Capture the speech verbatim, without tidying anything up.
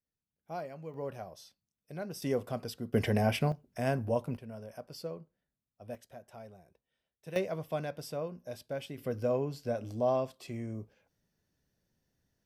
Hi, I'm Will Roadhouse, and I'm the C E O of Compass Group International, and welcome to another episode of Expat Thailand. Today I have a fun episode, especially for those that love to